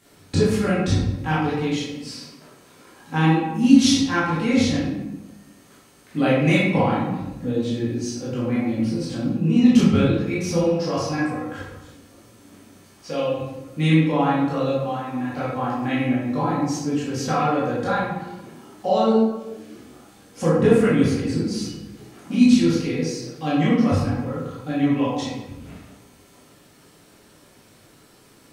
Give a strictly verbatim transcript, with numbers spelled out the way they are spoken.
different applications. And each application, like Namecoin, which is a domain name system, needed to build its own trust network. So Namecoin, Colorcoin, MetaCoin, many, many coins, which we started at that time, all for different use cases. Each use case, a new trust network, a new blockchain.